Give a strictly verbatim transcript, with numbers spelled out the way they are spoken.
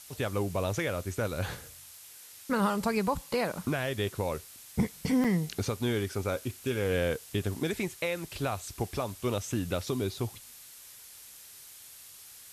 så jävla obalanserat istället. Men har de tagit bort det då? Nej, det är kvar. Så att nu är det liksom så här ytterligare irritation. Men det finns en klass på plantornas sida som är så